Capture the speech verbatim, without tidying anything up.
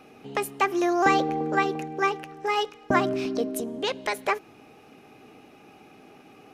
Поставлю лайк, лайк, лайк, лайк, лайк. Я тебе поставлю.